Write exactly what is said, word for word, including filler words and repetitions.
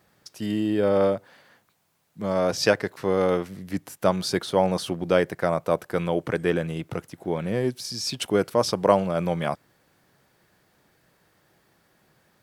и а, а, всякаква вид там сексуална свобода и така нататък на определяне и практикуване. Всичко е това събрано на едно място.